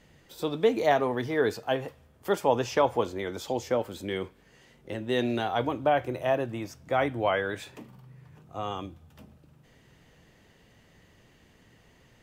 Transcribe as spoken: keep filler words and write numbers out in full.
So the big add over here is, I first of all, this shelf wasn't here. This whole shelf was new. And then uh, I went back and added these guide wires. Um,